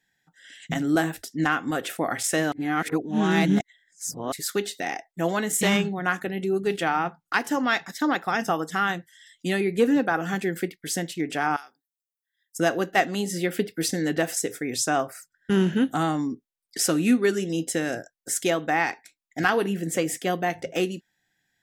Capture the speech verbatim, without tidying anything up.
and left not much for ourselves. You know, mm-hmm. So to switch that. No one is saying yeah. we're not going to do a good job. I tell my I tell my clients all the time, you know, you're giving about one hundred fifty percent to your job. So that what that means is you're fifty percent in the deficit for yourself. Mm-hmm. Um, so you really need to scale back. And I would even say scale back to eighty